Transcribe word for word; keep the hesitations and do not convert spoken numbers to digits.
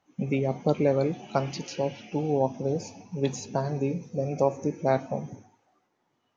The upper level consists of two walkways which span the length of the platform.